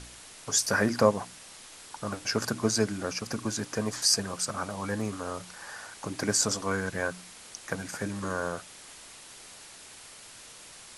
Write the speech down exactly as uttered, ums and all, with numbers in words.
مستحيل طبعا. انا شفت الجزء ال- شفت الجزء التاني في السينما بصراحة. الاولاني ما كنت لسه صغير يعني، كان الفيلم